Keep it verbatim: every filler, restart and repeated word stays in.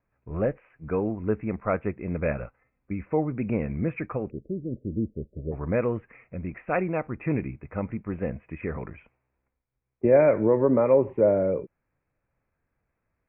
Let's Go Lithium Project in Nevada. Before we begin, Mister Coulter, please introduce us to Rover Metals and the exciting opportunity the company presents to shareholders. Yeah, Rover Metals, uh,